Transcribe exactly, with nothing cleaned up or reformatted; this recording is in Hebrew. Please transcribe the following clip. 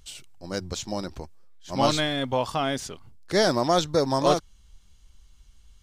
עומד בשמונה פה. שמונה בואכה עשר. כן, ממש... ממש...